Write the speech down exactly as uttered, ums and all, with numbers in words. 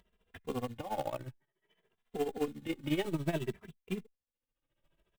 på några dagar. Och, och det, det är ändå väldigt skickligt.